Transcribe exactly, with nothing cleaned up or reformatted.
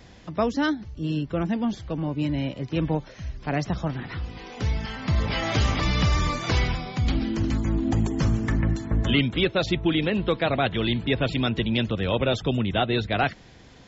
Pausa y conocemos cómo viene el tiempo para esta jornada. Limpiezas y Pulimento Carballo, limpiezas y mantenimiento de obras, comunidades, garajes.